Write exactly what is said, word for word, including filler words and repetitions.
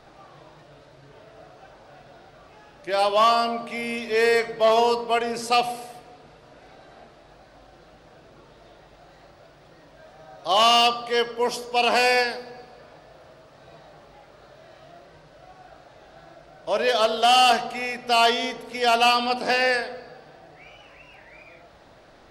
कि आवाम की एक बहुत बड़ी सफ आपके पुष्ट पर है और ये अल्लाह की ताईद की अलामत है